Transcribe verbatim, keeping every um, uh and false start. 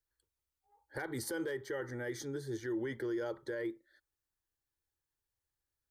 Happy Sunday, Charger Nation. This is your weekly update.